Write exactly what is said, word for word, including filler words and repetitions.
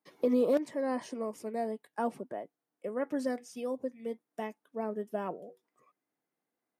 In the International Phonetic Alphabet, it represents the open mid-back rounded vowel.